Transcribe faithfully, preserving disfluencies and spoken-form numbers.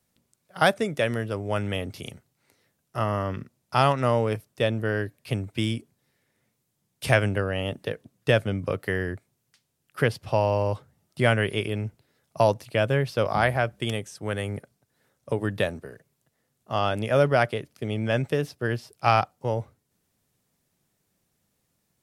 I think Denver's a one-man team. Um, I don't know if Denver can beat Kevin Durant, De- Devin Booker, Chris Paul, DeAndre Ayton all together. So I have Phoenix winning over Denver. Uh, in the other bracket, it's going to be Memphis versus, uh, well,